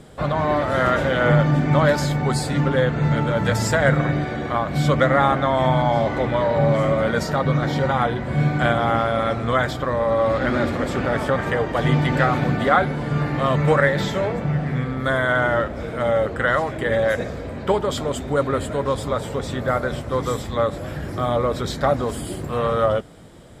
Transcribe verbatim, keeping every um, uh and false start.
No, eh, no es posible de ser uh, soberano como el Estado Nacional uh, nuestro, en nuestra situación geopolítica mundial. Uh, por eso mm, uh, creo que todos los pueblos, todas las sociedades, todos los, uh, los estados uh,